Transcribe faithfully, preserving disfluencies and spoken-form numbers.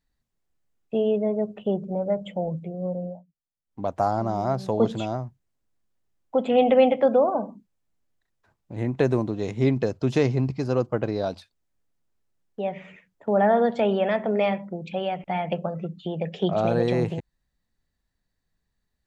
चीज है जो खींचने पे छोटी हो रही है। बताना, हम्म, कुछ सोचना। कुछ हिंट विंट तो दो। हिंट दूं तुझे? हिंट, तुझे हिंट की जरूरत पड़ रही है आज। यस। थोड़ा सा तो चाहिए ना, तुमने आज पूछा ही ऐसा है, ऐसी कौन सी चीज है खींचने पे अरे छोटी।